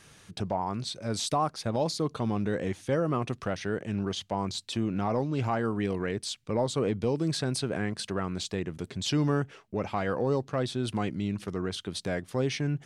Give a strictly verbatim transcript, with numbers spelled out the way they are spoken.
to bonds, as stocks have also come under a fair amount of pressure in response to not only higher real rates, but also a building sense of angst around the state of the consumer, what higher oil prices might mean for the risk of stagflation,